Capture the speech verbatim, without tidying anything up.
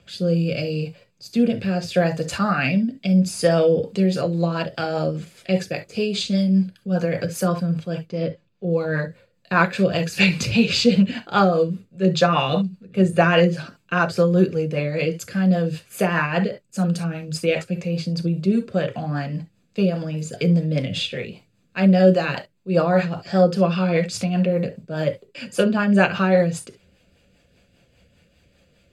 actually a student pastor at the time. And so there's a lot of expectation, whether it was self-inflicted or actual expectation of the job, because that is absolutely there. It's kind of sad sometimes the expectations we do put on families in the ministry. I know that we are held to a higher standard, but sometimes that higher st-